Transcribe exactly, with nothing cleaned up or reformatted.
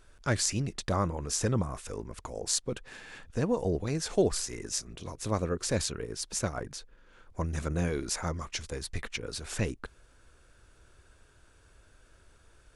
I've seen it done on a cinema film, of course, but there were always horses and lots of other accessories besides. One never knows how much of those pictures are fake.